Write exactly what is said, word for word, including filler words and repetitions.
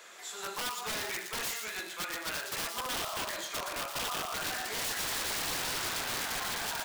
So the pub's going to be finished within twenty minutes. I'm not fucking strong enough.